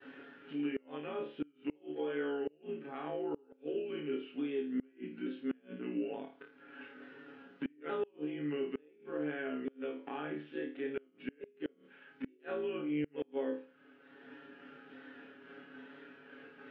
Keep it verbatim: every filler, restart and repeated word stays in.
on us as though by our own power or holiness we had made this man to walk. The Elohim of Abraham and of Isaac and of Jacob, the Elohim of our